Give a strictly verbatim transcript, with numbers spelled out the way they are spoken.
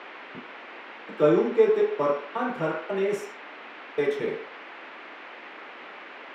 કહ્યું કે તે વર્તમાન ધર્મને છે.